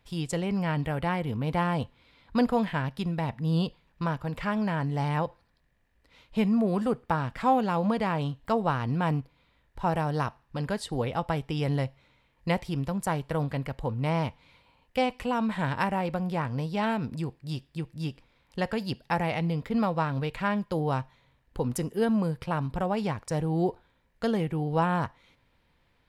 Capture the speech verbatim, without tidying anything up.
ทีจะเล่นงานเราได้หรือไม่ได้มันคงหากินแบบนี้มาค่อนข้างนานแล้วเห็นหมูหลุดปากเข้าเล้าเมื่อใดก็หวานมันพอเราหลับมันก็ฉวยเอาไปเตียนเลยนะทิมต้องใจตรงกันกับผมแน่แกคลำหาอะไรบางอย่างในย่ามหยุกหยิกหยุกหยิกแล้วก็หยิบอะไรอันนึงขึ้นมาวางไว้ข้างตัวผมจึงเอื้อมมือคลำเพราะว่าอยากจะรู้ก็เลยรู้ว่า